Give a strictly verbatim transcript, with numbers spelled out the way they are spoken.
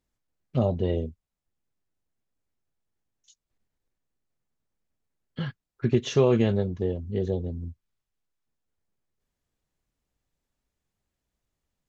아, 네. 그게 추억이었는데요, 예전에는.